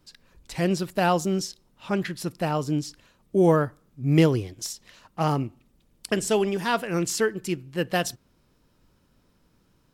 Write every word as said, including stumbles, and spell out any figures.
Tens of thousands, hundreds of thousands, or millions. Um, and so when you have an uncertainty that that's